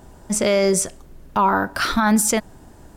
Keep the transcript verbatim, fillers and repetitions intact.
This is our constant